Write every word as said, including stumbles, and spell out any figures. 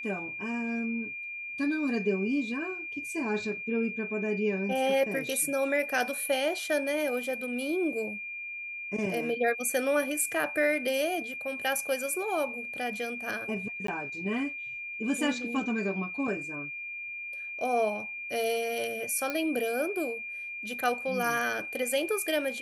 Então, ahn, tá na hora de eu ir já? O que que você acha para eu ir para a padaria antes que É, porque feche? senão o mercado fecha, né? Hoje é domingo. É É, melhor você não arriscar perder de comprar as coisas logo para adiantar. é verdade, né? E você acha que Uhum. falta mais alguma coisa? Ó, é, só lembrando de Hum. calcular trezentos gramas